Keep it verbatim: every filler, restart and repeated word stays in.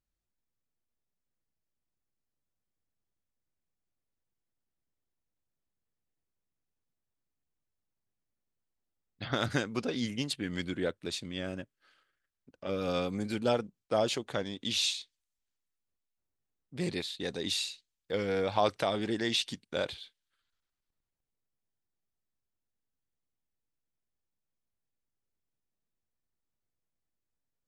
Bu da ilginç bir müdür yaklaşımı yani. Ee, müdürler daha çok hani iş verir ya da iş e, halk tabiriyle iş kitler.